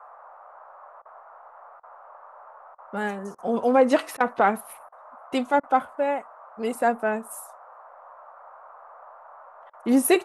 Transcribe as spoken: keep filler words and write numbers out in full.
Ben, on on va dire que ça passe. C'est pas parfait, mais ça passe. Je sais que